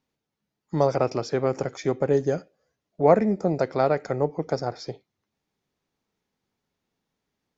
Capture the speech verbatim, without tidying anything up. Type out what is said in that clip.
Malgrat la seva atracció per ella, Warrington declara que no vol casar-s'hi.